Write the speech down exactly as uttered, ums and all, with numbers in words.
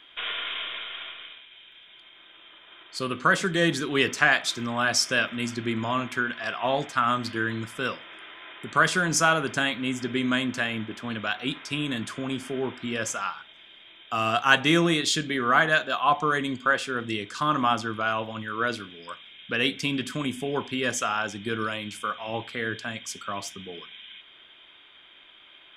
So the pressure gauge that we attached in the last step needs to be monitored at all times during the fill. The pressure inside of the tank needs to be maintained between about eighteen and twenty-four P S I. Uh, ideally, it should be right at the operating pressure of the economizer valve on your reservoir, but eighteen to twenty-four P S I is a good range for all Care tanks across the board.